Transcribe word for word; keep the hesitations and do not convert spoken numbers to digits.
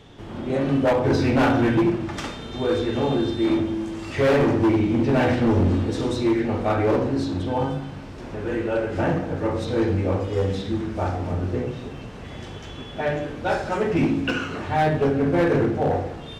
I am Doctor Srinath Reddy, who, as you know, is the chair of the International Association of Cardiologists and so on. A very learned man, a professor in the Orthodox Institute, apart from other things. And that committee had prepared a report